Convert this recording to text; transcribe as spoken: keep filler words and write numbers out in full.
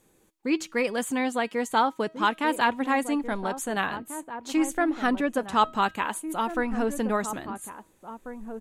Reach great listeners like yourself with Reach podcast advertising like from Libsyn Ads. Choose from hundreds of top podcasts offering host endorsements.